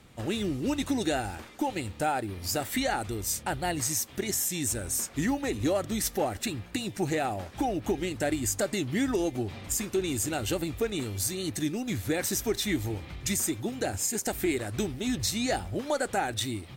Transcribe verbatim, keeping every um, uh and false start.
Em um único lugar, comentários afiados, análises precisas e o melhor do esporte em tempo real, com o comentarista Ademir Lobo. Sintonize na Jovem Pan News e entre no universo esportivo, de segunda a sexta-feira, do meio-dia a uma da tarde.